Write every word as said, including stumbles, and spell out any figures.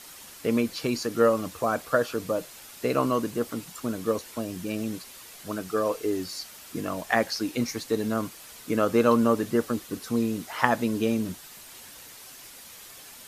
They may chase a girl and apply pressure, but they don't know the difference between a girl's playing games when a girl is, you know, actually interested in them. You know, they don't know the difference between having game and